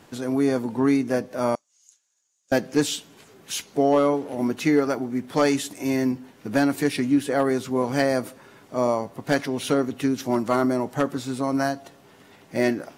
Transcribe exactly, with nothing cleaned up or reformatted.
And we have agreed that uh, that this spoil or material that will be placed in the beneficial use areas will have uh, perpetual servitudes for environmental purposes on that. And